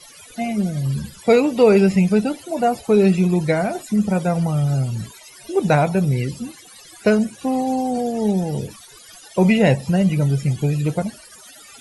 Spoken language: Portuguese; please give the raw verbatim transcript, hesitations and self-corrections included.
É, foi os dois, assim, foi tanto mudar as coisas de lugar, assim, pra dar uma mudada mesmo, tanto objetos, né, digamos assim, coisas de decorar.